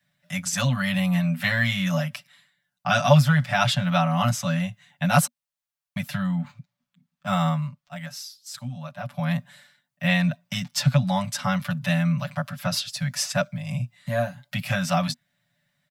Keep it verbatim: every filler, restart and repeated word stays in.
exhilarating and very like I, I was very passionate about it, honestly, and that's me through um I guess school at that point. And it took a long time for them, like my professors, to accept me. Yeah. Because I was